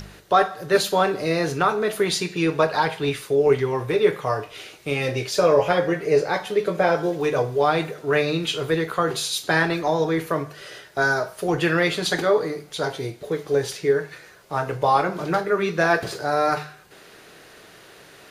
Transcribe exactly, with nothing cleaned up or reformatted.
But this one is not meant for your C P U, but actually for your video card. And the Accelero Hybrid is actually compatible with a wide range of video cards spanning all the way from uh, four generations ago. It's actually a quick list here on the bottom. I'm not going to read that. Uh,